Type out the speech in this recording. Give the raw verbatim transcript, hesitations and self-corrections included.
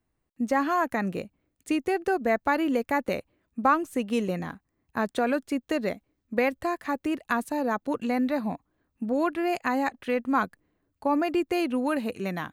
ᱡᱟᱦᱟᱸ ᱟᱠᱟᱱ ᱜᱮ, ᱪᱤᱛᱟᱹᱨ ᱫᱚ ᱵᱮᱯᱟᱨᱤ ᱞᱮᱠᱟᱛᱮ ᱵᱟᱝ ᱥᱤᱜᱤᱞ ᱞᱮᱱᱟ ᱟᱨ ᱪᱚᱞᱚᱛ ᱪᱤᱛᱟᱹᱨ ᱨᱮ ᱵᱮᱨᱛᱷᱟ ᱠᱷᱟᱹᱛᱤᱨ ᱟᱥᱟ ᱨᱟᱹᱯᱩᱫ ᱞᱮᱱ ᱨᱮᱦᱚᱸ ᱵᱳᱨᱰ ᱨᱮ ᱟᱭᱟᱜ ᱴᱨᱮᱰᱢᱟᱨᱠ ᱠᱚᱢᱮᱰᱤᱛᱮᱭ ᱨᱩᱣᱟᱹᱲ ᱦᱮᱡ ᱞᱮᱱᱟ ᱾